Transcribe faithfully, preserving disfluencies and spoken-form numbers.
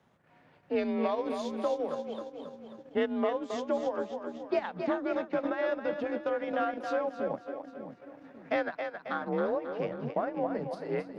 In most stores, in most stores, yeah, you're going to command the two thirty-nine sale point. And, and I really can't blame them. It's, it,